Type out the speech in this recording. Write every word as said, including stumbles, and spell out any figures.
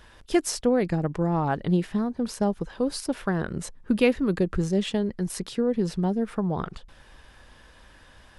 Kit's story got abroad, and he found himself with hosts of friends who gave him a good position and secured his mother from want.